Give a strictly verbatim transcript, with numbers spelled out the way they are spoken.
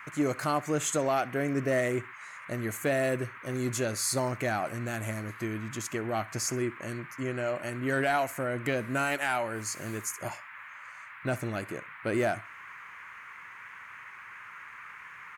Like you accomplished a lot during the day, and you're fed, and you just zonk out in that hammock, dude. You just get rocked to sleep, and you know, and you're out for a good nine hours, and it's oh, nothing like it. But yeah.